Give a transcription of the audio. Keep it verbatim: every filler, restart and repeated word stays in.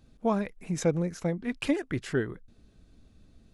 "Why," he suddenly exclaimed, "it can't be true!